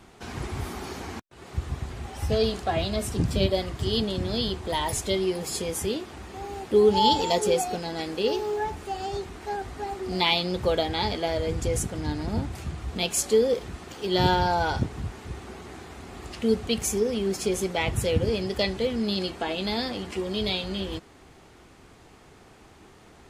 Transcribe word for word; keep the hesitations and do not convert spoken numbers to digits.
So ఈ పైన stick చేయడానికి నేను ఈ ప్లాస్టర్ యూజ్ చేసి టూని ఇలా చేసుకున్నానండి. నైన్ కూడా ఇలా అరేంజ్ చేసుకున్నాను. నెక్స్ట్ ఇలా టూత్ పిక్స్ యూజ్ చేసి బ్యాక్ సైడ్, ఎందుకంటే నేను ఈ పైన ఈ టూని నైన్ని